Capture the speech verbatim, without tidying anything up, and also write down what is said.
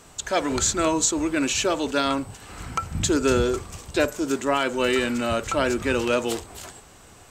It's covered with snow, so we're going to shovel down to the depth of the driveway and uh, try to get a level